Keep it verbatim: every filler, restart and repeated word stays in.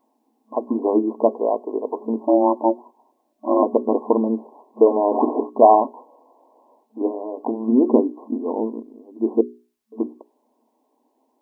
ať už z hlediska kreativy nebo si myslím nějaká ta performance filmá jako česká je jako vynikající, jo. Když se